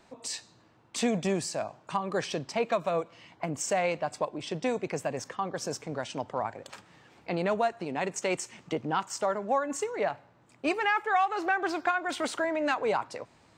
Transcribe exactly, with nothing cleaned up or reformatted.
to do so. Congress should take a vote and say that's what we should do because that is Congress's congressional prerogative. And you know what? The United States did not start a war in Syria, even after all those members of Congress were screaming that we ought to.